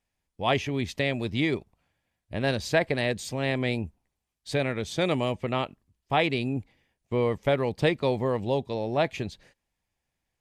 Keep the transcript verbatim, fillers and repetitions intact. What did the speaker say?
Why should we stand with you? And then a second ad slamming Senator Sinema for not fighting for federal takeover of local elections.